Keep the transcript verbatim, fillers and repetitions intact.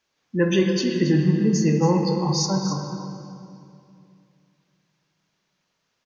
L'objectif est de doubler ses ventes en cinq ans.